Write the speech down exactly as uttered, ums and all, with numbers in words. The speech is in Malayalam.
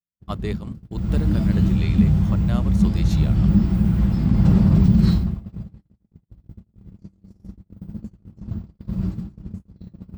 അദ്ദേഹം ഉത്തര കന്നഡ ജില്ലയിലെ ഹൊന്നാവർ സ്വദേശിയാണ്.